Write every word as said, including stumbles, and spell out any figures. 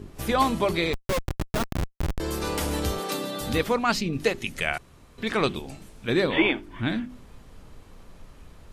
Porque de forma sintética. Explícalo tú, le digo. Sí. ¿Eh?